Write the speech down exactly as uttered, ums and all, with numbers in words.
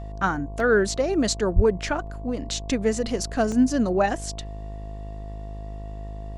On Thursday, Mister Woodchuck went to visit his cousins in the West.